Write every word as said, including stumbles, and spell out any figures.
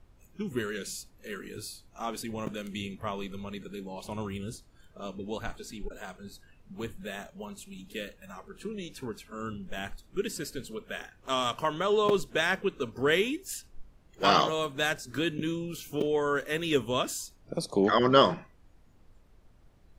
through various areas. Obviously, one of them being probably the money that they lost on arenas, uh, but we'll have to see what happens with that once we get an opportunity to return back to good assistance with that. Uh, Carmelo's back with the braids. Wow. I don't know if that's good news for any of us. That's cool. I don't know.